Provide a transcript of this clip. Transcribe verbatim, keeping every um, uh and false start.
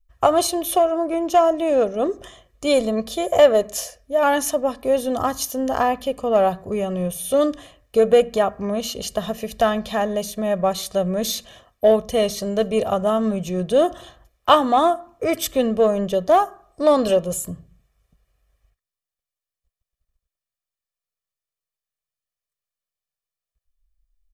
Ama şimdi sorumu güncelliyorum. Diyelim ki evet, yarın sabah gözünü açtığında erkek olarak uyanıyorsun. Göbek yapmış, işte hafiften kelleşmeye başlamış, orta yaşında bir adam vücudu. Ama üç gün boyunca da Londra'dasın.